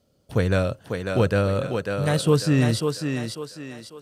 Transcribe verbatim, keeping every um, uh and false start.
毁了毁了我的我的应该说是应该说是说是